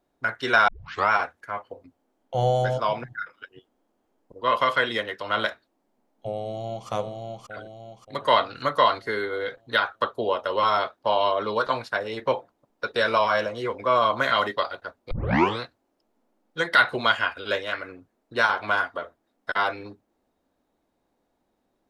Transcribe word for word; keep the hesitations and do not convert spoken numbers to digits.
นักกีฬาราชครับผมอ๋อไปซ้อมด้วยกันอะไรอย่างงี้ผมก็ค่อยๆเรียนจากตรงนั้นแหละอ๋อครับเมื่อก่อนเมื่อก่อนคืออยากประกวดแต่ว่าพอรู้ว่าต้องใช้พวกสเตียรอยด์อะไรอย่างนี้ผมก็ไม่เอาดีกว่าครับเรื่องการคุมอาหารอะไรเงี้ยมันยากมากแบบการ